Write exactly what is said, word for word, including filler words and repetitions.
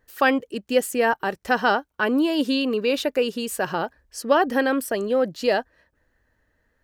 fund इत्यस्य अर्थः अन्यैः निवेशकैः सह स्वधनं संयोज्य